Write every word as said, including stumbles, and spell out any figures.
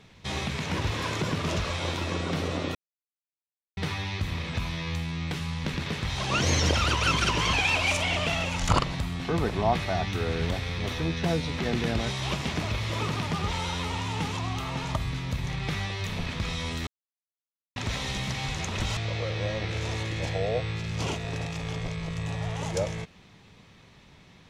Perfect rock factor area. Now, should we try this again, Dana? The hole. Yep.